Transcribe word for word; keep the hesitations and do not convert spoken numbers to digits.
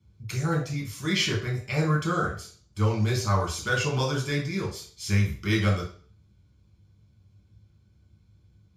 Guaranteed free shipping and returns. Don't miss our special Mother's Day deals. Save big on the